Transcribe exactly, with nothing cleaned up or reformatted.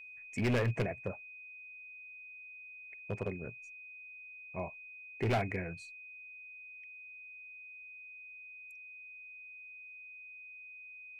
تقيلة انت لعبتها الفترة اللي فاتت؟ اه، تقيلة على الجهاز.